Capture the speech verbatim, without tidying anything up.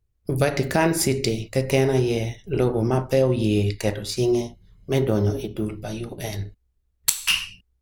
Vatican City keken aye lobo ma pe oyer keto cinge me donjo i dul pa U N